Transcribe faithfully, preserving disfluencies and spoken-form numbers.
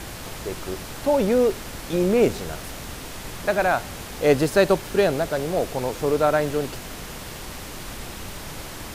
していくというイメージなんです。だから、えー、実際トッププレーヤーの中にもこのショルダーライン上に